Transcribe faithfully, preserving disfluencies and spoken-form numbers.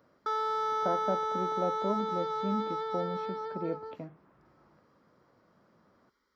Как открыть лоток для симки с помощью скрепки.